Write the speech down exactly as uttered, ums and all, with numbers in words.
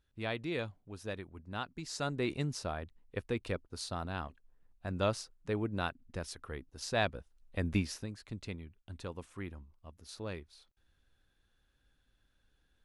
The idea was that it would not be Sunday inside if they kept the sun out, and thus they would not desecrate the Sabbath, and these things continued until the freedom of the slaves.